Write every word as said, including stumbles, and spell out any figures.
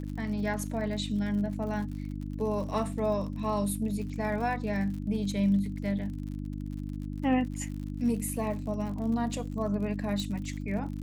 hani yaz paylaşımlarında falan bu Afro House müzikler var ya, D J müzikleri, Evet. mixler falan, onlar çok fazla böyle karşıma çıkıyor.